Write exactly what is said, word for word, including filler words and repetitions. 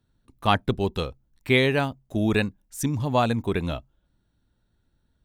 കാട്ടുപോത്ത്, കേഴ, കൂരൻ, സിംഹവാലൻ കുരങ്ങ്